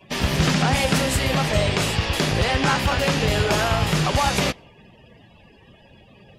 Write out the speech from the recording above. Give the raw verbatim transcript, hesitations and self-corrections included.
I hate to see my face in my fucking mirror. I want to